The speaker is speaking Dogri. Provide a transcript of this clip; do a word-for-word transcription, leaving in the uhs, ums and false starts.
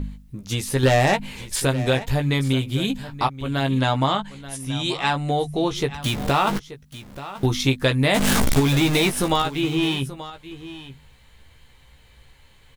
जिसलै संगठन ने मिगी अपना नमां सी एम ओ घोषित कीता, खुशी कन्नै फुल्ली नेईं समा दी ही।